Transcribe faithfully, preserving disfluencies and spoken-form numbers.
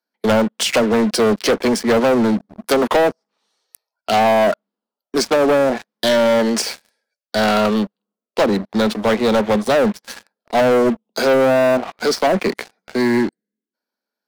you know, struggling to get things together. And then, of course, uh, Miss Nowhere and um, bloody mental breaking in everyone's names. Oh, her, uh, her sidekick, who